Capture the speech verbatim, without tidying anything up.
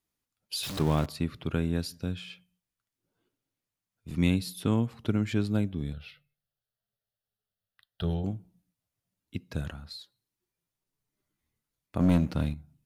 w sytuacji, w której jesteś, w miejscu, w którym się znajdujesz, tu i teraz. Pamiętaj,